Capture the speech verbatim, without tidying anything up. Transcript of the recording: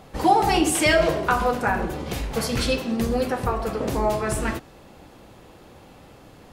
Convencê-lo a votar. Eu senti muita falta do Covas na